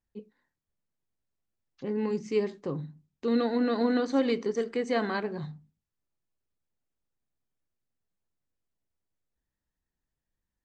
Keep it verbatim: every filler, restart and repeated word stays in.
Es muy cierto. Tú no- uno, uno solito es el que se amarga.